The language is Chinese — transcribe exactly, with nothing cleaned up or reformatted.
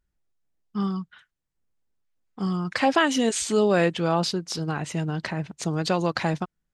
嗯嗯，开放性思维主要是指哪些呢？开放，怎么叫做开放？